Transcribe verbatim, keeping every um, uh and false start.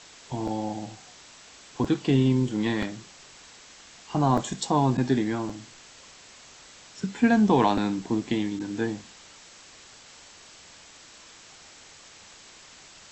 어, 보드게임 중에 하나 추천해드리면 스플렌더라는 보드게임이 있는데